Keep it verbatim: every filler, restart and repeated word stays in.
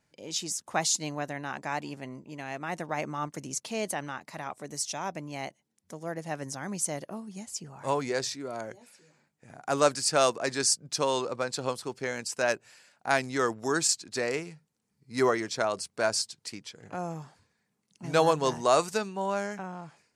she's questioning whether or not God even, you know, am I the right mom for these kids? I'm not cut out for this job. And yet the Lord of Heaven's army said, oh, yes, you are. Oh, yes, you are. Yes, you are. Yeah. I love to tell, I just told a bunch of homeschool parents that on your worst day, you are your child's best teacher. Oh, I No one will that. love them more. Oh.